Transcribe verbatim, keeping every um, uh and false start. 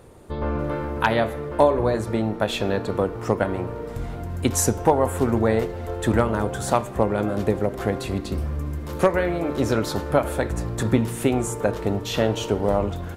I have always been passionate about programming. It's a powerful way to learn how to solve problems and develop creativity. Programming is also perfect to build things that can change the world